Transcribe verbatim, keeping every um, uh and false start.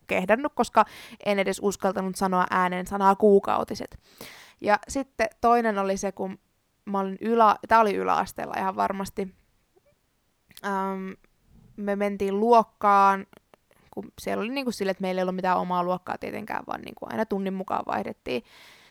kehdannut, koska en edes uskaltanut sanoa ääneen sanaa kuukautiset. Ja sitten toinen oli se, kun mä olin ylä... Tää oli yläasteella ihan varmasti. Ähm, me mentiin luokkaan, kun siellä oli niinku sille, että meillä ei ollut mitään omaa luokkaa tietenkään, vaan niinku aina tunnin mukaan vaihdettiin.